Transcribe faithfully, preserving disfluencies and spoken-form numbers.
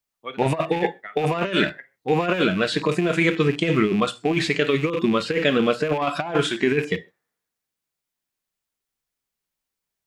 Ο, Βα, ο, ο Βαρέλα. Ο Βαρέλα να σηκωθεί να φύγει από το Δεκέμβριο. Μας πούλησε και το γιο του. Μας έκανε, μας άχάρωσε και τέτοια.